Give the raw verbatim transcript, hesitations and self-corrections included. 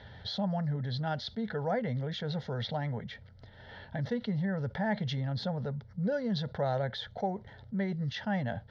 someone who does not speak or write English as a first language. I'm thinking here of the packaging on some of the millions of products, quote, made in China,